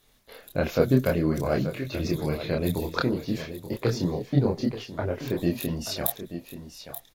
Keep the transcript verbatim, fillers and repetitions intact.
L'alphabet paléo-hébraïque utilisé pour écrire l'hébreu primitif est quasiment identique à l'alphabet phénicien.